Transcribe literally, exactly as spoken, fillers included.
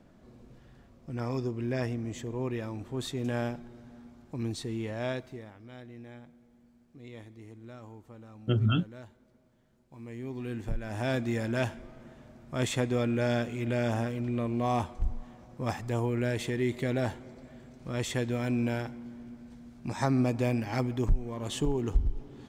ونعوذ بالله من شرور أنفسنا ومن سيئات أعمالنا، من يهده الله فلا مضل له ومن يضلل فلا هادي له، وأشهد أن لا إله إلا الله وحده لا شريك له، وأشهد أن محمدًا عبده ورسوله